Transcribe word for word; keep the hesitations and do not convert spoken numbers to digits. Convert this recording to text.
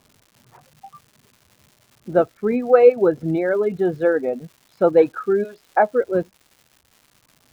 The freeway was nearly deserted, so they cruised effortlessly